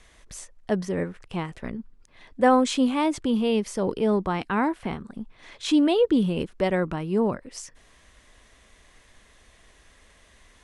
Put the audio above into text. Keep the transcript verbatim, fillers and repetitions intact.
observed Catherine. Though she has behaved so ill by our family, she may behave better by yours.